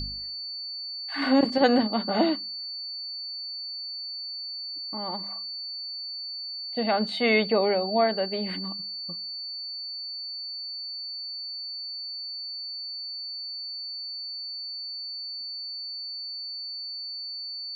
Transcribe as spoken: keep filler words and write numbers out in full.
真的吗？哦，就想去有人味儿的地方。